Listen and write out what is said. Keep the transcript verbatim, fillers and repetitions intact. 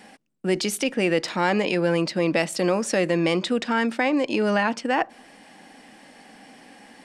logistically the time that you're willing to invest and also the mental time frame that you allow to that.